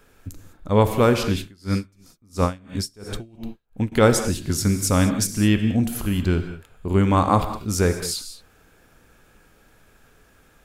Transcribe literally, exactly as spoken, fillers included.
Aber fleischlich gesinnt sein ist der Tod, und geistlich gesinnt sein ist Leben und Friede. Römer acht, sechs.